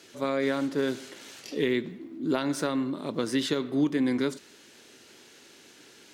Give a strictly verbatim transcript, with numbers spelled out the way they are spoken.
Variante äh, langsam, aber sicher gut in den Griff.